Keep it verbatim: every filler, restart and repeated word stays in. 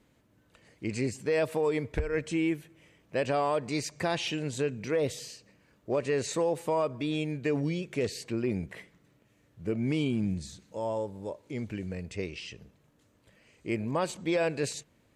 It is therefore imperative that our discussions address what has so far been the weakest link, the means of implementation. It must be understood